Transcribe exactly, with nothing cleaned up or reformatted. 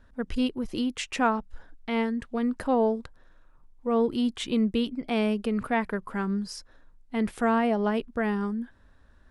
Repeat with each chop, and, when cold, roll each in beaten egg and cracker crumbs, and fry a light brown.